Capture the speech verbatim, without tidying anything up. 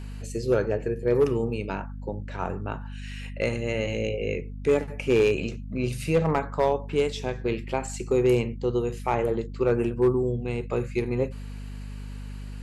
la stesura degli altri tre volumi, ma con calma, eh, perché il, il firmacopie, cioè quel classico evento dove fai la lettura del volume e poi firmi le